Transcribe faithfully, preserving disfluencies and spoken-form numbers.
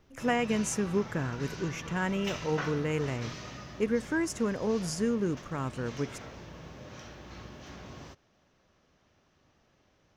Clegg and Suvuka with Ushtani Obulele. It refers to an old Zulu proverb which